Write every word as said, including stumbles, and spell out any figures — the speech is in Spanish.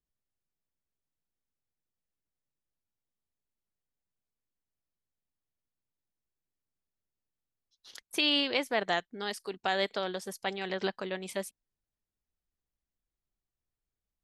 Sí, es verdad, no es culpa de todos los españoles la colonización.